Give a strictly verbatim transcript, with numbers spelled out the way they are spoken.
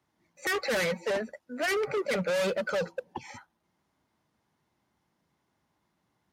Satirizes then-contemporary occult belief.